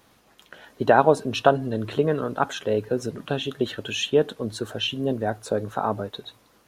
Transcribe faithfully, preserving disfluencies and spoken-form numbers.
Die daraus entstandenen Klingen und Abschläge sind unterschiedlich retuschiert und zu verschiedenen Werkzeugen verarbeitet.